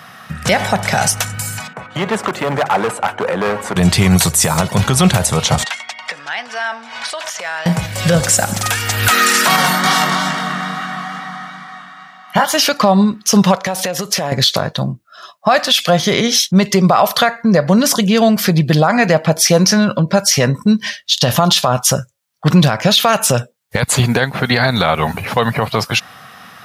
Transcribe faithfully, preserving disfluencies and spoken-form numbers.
Der Podcast. Hier diskutieren wir alles Aktuelle zu den Themen Sozial- und Gesundheitswirtschaft. Gemeinsam, sozial, wirksam. Herzlich willkommen zum Podcast der Sozialgestaltung. Heute spreche ich mit dem Beauftragten der Bundesregierung für die Belange der Patientinnen und Patienten, Stefan Schwarze. Guten Tag, Herr Schwarze. Herzlichen Dank für die Einladung. Ich freue mich auf das Gespräch.